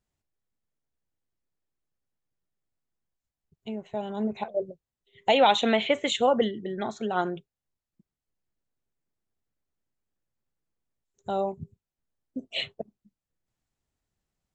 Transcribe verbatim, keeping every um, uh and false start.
ايوه فعلا عندك حق والله. ايوه عشان ما يحسش هو بال... بالنقص اللي عنده. اه.